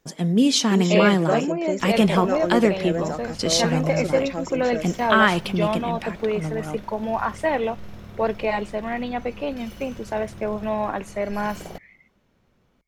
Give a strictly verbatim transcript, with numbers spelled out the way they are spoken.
and me shining my light, I can help other people to shine their light, and I can make an impact on the world. Porque al ser una niña pequeña, en fin, tú sabes que uno, al ser más